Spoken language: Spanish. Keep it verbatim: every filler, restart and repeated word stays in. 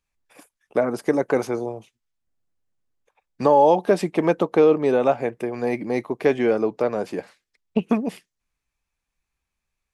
Claro, es que la cárcel no. No, casi que me toque dormir a la gente, un médico que ayude a la eutanasia.